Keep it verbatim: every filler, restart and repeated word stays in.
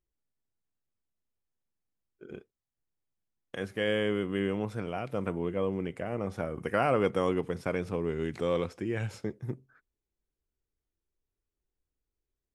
Eh, Es que vi- vivimos en Lata, en República Dominicana, o sea, claro que tengo que pensar en sobrevivir todos los días.